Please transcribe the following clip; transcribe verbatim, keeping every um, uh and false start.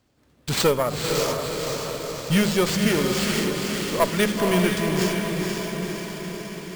to serve others. Use your skills to uplift communities